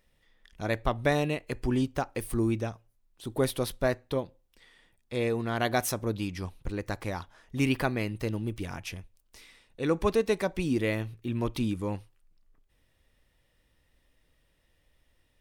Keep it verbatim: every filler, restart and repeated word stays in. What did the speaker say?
La rappa bene, è pulita, è fluida. Su questo aspetto è una ragazza prodigio per l'età che ha. Liricamente non mi piace. E lo potete capire il motivo.